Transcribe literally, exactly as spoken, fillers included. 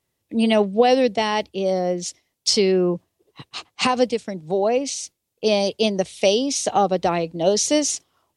you know, whether that is to have a different voice in, in the face of a diagnosis,